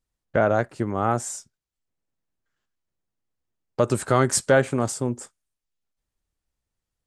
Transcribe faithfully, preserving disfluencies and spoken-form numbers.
Caraca, que massa. Pra tu ficar um expert no assunto.